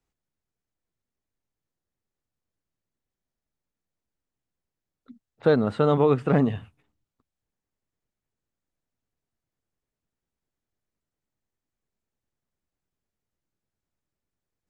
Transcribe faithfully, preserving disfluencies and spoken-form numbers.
Suena, suena un poco extraña.